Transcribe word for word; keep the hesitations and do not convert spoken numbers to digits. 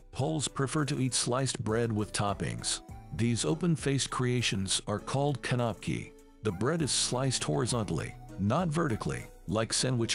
Poles prefer to eat sliced bread with toppings. These open-faced creations are called kanapki. The bread is sliced horizontally, not vertically, like sandwich